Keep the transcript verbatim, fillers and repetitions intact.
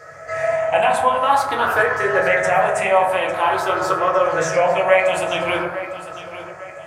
And that's what that's can affect the mentality of uh, Kaiser and some other of the stronger riders in the group.